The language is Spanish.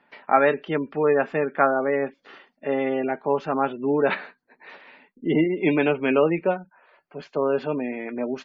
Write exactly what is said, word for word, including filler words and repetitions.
a ver quién puede hacer cada vez eh, la cosa más dura y, y menos melódica, pues todo eso me, me gusta.